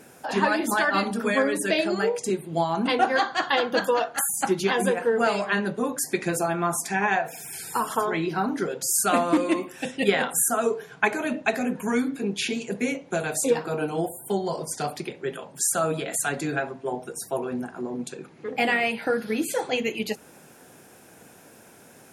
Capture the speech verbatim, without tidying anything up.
Do you How like you my underwear as a collective one? And, your, and the books Did you, as yeah, a grouping. Well, and the books, because I must have uh-huh. three hundred. So, yeah. So I got to I got to group and cheat a bit, but I've still yeah. got an awful lot of stuff to get rid of. So, yes, I do have a blog that's following that along too. And I heard recently that you just